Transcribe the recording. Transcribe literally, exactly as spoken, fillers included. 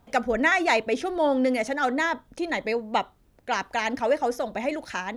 กับหัวหน้าใหญ่ไปชั่วโมงนึงเนี่ยฉันเอาหน้าที่ไหนไปแบบกราบกรานเขาให้เขาส่งไปให้ลูกค้า